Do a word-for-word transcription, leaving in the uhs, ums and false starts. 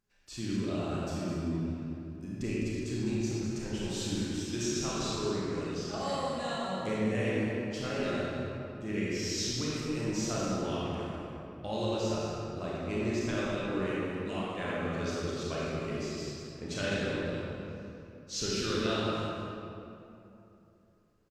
to uh, to date, to meet some potential suitors. This is how the story goes. Oh, no. And then China did a swift and sudden lockdown. All of a sudden, like in this town that we're in, lockdown because there was a spike in cases. And China did it. So sure enough,